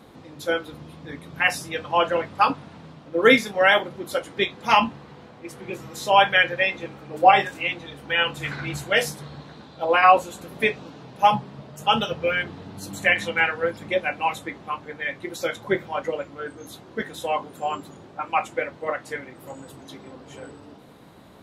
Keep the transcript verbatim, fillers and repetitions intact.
in terms of the capacity of the hydraulic pump. And the reason we're able to put such a big pump is because of the side-mounted engine, and the way that the engine is mounted east-west allows us to fit the pump under the boom, a substantial amount of room to get that nice big pump in there, give us those quick hydraulic movements, quicker cycle times, and much better productivity from this particular machine.